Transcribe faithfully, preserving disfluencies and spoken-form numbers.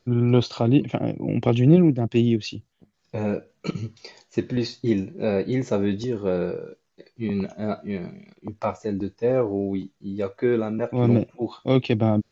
L'Australie, enfin, on parle d'une île ou d'un pays aussi? Euh, c'est plus île. Euh, île, ça veut dire euh, une, un- une, une parcelle de terre où il n'y a que la mer qui Ouais, mais l'entoure. ok, ben